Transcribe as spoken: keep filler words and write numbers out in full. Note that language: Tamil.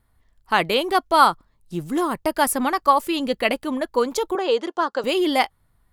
அடேங்கப்பா! இவ்ளோ அட்டகாசமான காஃபி இங்க கிடைக்கும்னு கொஞ்சம் கூட எதிர்பார்க்கவே இல்ல.